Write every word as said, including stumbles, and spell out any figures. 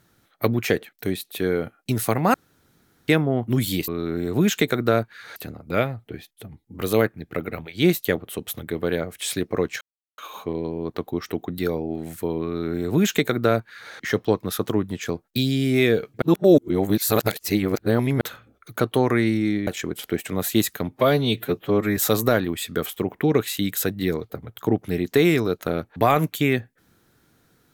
обучать. То есть э, информация тему, ну, есть. В вышке, когда она, да, то есть там образовательные программы есть. Я вот, собственно говоря, в числе прочих такую штуку делал в вышке, когда еще плотно сотрудничал. И который оплачивается. То есть у нас есть компании, которые создали у себя в структурах си экс-отделы. Там это крупный ритейл, это банки,